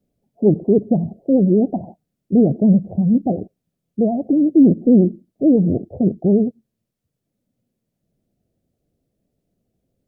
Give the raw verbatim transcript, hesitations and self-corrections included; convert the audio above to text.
自此甲士五百，列征城北，辽兵必至，自武退归。